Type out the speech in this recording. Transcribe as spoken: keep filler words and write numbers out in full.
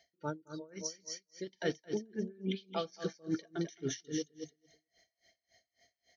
Bornkreuz wird als ungewöhnlich ausgeformte Anschlussstelle